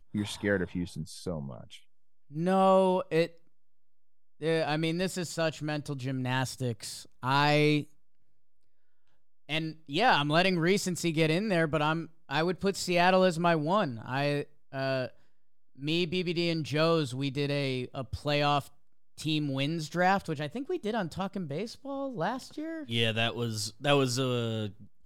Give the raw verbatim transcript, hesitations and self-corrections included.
you're scared of Houston so much. No, it. I mean, this is such mental gymnastics. I. And yeah, I'm letting recency get in there, but I'm. I would put Seattle as my one. I. Uh, me, B B D, and Joe's. We did a a playoff team wins draft, which I think we did on Talking Baseball last year. Yeah, that was that was a